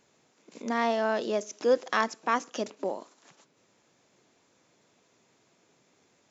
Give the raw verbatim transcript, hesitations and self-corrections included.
Nair is good at basketball.